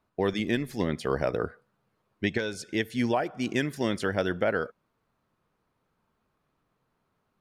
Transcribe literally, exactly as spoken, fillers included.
or the influencer Heather? Because if you like the influencer Heather better,